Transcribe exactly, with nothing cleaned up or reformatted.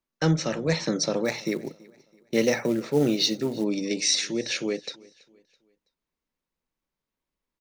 أم ترويحت n terwiḥt-iw, yal aḥulfu yejdubuy deg-s cwiṭ cwiṭ.